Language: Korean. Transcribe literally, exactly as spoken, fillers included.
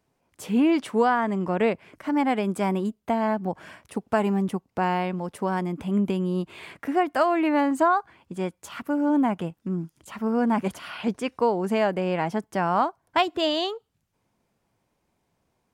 제일 좋아하는 거를 카메라 렌즈 안에 있다, 뭐 족발이면 족발, 뭐 좋아하는 댕댕이, 그걸 떠올리면서 이제 차분하게 음, 차분하게 잘 찍고 오세요. 내일 아셨죠? 화이팅!